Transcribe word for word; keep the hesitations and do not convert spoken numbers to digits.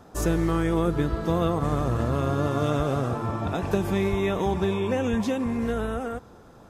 السمع وبالطاعة أتفيأ ظل الجنة.